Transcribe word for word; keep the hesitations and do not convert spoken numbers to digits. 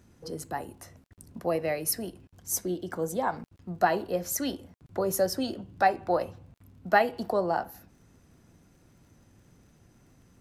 is bite. Boy very sweet. Sweet equals yum. Bite if sweet. Boy so sweet, bite boy. Bite equal love.